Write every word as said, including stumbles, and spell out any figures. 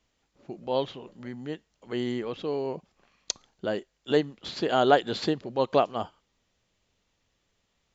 football so we meet we also like lame uh like the same Football Club lah